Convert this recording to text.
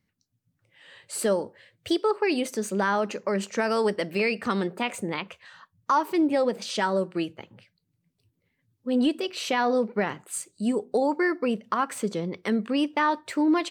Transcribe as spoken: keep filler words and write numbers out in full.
So, people who are used to slouch or struggle with a very common text neck often deal with shallow breathing. When you take shallow breaths, you overbreathe oxygen and breathe out too much